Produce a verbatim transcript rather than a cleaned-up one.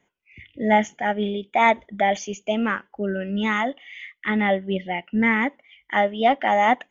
L'estabilitat del sistema colonial en el virregnat havia quedat